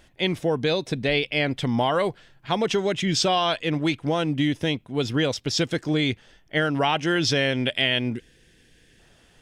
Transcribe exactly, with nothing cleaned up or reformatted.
in for Bill today and tomorrow. How much of what you saw in week one do you think was real, specifically Aaron Rodgers and and